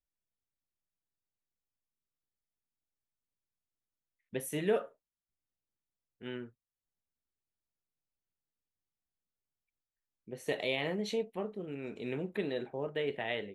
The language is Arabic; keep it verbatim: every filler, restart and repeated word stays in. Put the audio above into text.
بس له. مم. بس يعني انا شايف برضو ان ان ممكن الحوار ده يتعالج.